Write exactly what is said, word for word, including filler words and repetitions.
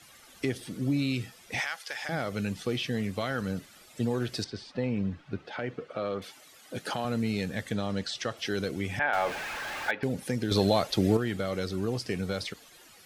if we have to have an inflationary environment in order to sustain the type of economy and economic structure that we have, I don't think there's a lot to worry about as a real estate investor.